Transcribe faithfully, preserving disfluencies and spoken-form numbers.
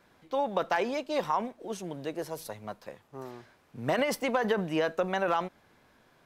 तो बताइए कि हम उस मुद्दे के साथ सहमत है। मैंने इस्तीफा जब दिया तब मैंने राम